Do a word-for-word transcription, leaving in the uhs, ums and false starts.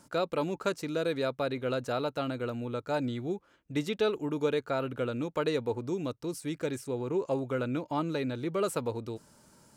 ಪ್ರಮುಖ ಚಿಲ್ಲರೆ ವ್ಯಾಪಾರಿಗಳ ಜಾಲತಾಣಗಳ ಮೂಲಕ ನೀವು ಡಿಜಿಟಲ್ ಉಡುಗೊರೆ ಕಾರ್ಡ್ಗಳನ್ನು ಪಡೆಯಬಹುದು ಮತ್ತು ಸ್ವೀಕರಿಸುವವರು ಅವುಗಳನ್ನು ಆನ್ಲೈನ್ನಲ್ಲಿ ಬಳಸಬಹುದು.